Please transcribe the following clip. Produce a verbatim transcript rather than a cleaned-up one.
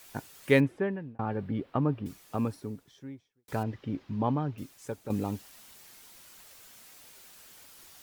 ꯀꯦꯟꯁꯔꯅ ꯅꯥꯔꯕꯤ ꯑꯃꯒꯤ ꯑꯃꯁꯨꯡ ꯁ꯭ꯔꯤ ꯁ꯭ꯔꯤꯀꯥꯟꯊꯀꯤ ꯃꯃꯥꯒꯤ ꯁꯛꯇꯝ ꯂꯥꯡ